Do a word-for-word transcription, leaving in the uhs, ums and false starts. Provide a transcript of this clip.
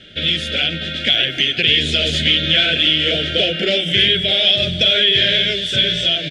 Kaj bi trezal svinjarijo, dobro veva, da je vse za